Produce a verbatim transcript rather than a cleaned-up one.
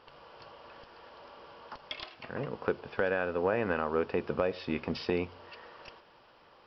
Alright, we'll clip the thread out of the way and then I'll rotate the vise so you can see